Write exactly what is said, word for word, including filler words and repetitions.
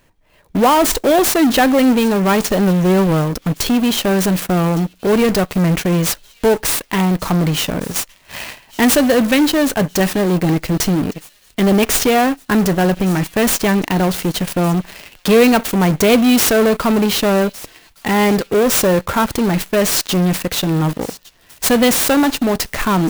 whilst also juggling being a writer in the real world on T V shows and film, audio documentaries, books, and comedy shows. And so the adventures are definitely going to continue. In the next year, I'm developing my first young adult feature film, gearing up for my debut solo comedy show, and also crafting my first junior fiction novel. So there's so much more to come